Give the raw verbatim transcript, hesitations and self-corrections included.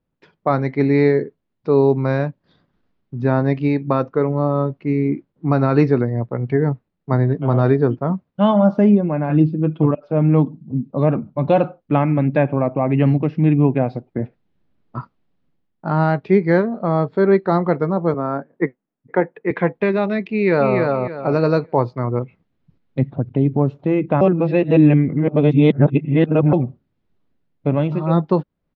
पाने के लिए तो मैं जाने की बात करूंगा कि मनाली चलेंगे अपन, ठीक है। मनाली हाँ मनाली चलता है। हाँ हाँ, सही है। मनाली से फिर थोड़ा सा हम लोग, अगर अगर प्लान बनता है थोड़ा, तो आगे जम्मू कश्मीर भी होके आ सकते हैं। हाँ ठीक है। आ, फिर एक काम करते हैं ना अपन, आ, एक- इकट्ठ इकट्ठे जाना है कि अलग अलग पहुंचना है उधर। इकट्ठे ही पहुंचते, काम बस है दिल्ली में, बस ये ये लोग, फिर वहीं से चल। हाँ तो